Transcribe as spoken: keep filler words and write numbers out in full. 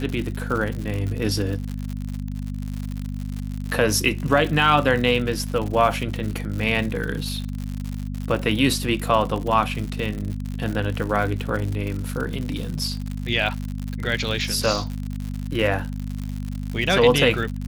to be the current name, is it? Because it right now their name is the Washington Commanders, but they used to be called the Washington and then a derogatory name for Indians. Yeah, congratulations. So, yeah. Well, you know, so Indian we'll take... group